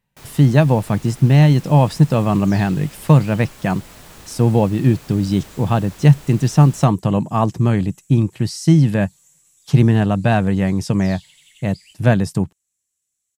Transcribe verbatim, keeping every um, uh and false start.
Fia var faktiskt med i ett avsnitt av Vandra med Henrik förra veckan. Så var vi ute och gick och hade ett jätteintressant samtal om allt möjligt, inklusive kriminella bävergäng som är ett väldigt stort